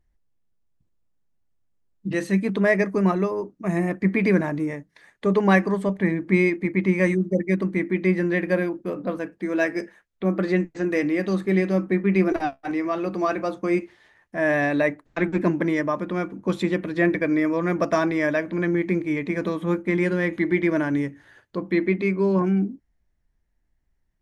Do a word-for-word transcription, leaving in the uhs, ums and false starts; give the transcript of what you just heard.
जैसे कि तुम्हें अगर कोई मान लो पीपीटी बनानी है, तो तुम माइक्रोसॉफ्ट पीपीटी का यूज करके तुम पीपीटी जनरेट कर कर सकती हो। लाइक तुम्हें प्रेजेंटेशन देनी है तो उसके लिए तुम्हें पीपीटी बनानी है। मान लो तुम्हारे पास कोई लाइक तुम्हारी कोई कंपनी है, वहाँ पे तुम्हें कुछ चीज़ें प्रेजेंट करनी है, वो उन्हें बतानी है। लाइक तुमने मीटिंग की है, ठीक है, तो उसके लिए तुम्हें एक पीपीटी बनानी है। तो पीपीटी को हम